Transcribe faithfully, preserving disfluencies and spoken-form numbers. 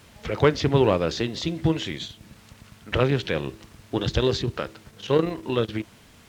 Freqüència modulada, cent cinc punt sis. Ràdio Estel, una estel a la ciutat. Són les vint...